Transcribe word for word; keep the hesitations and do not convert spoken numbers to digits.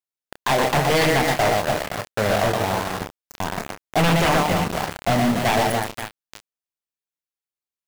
I, I've very much felt it for a long time. And I'm joking, and that is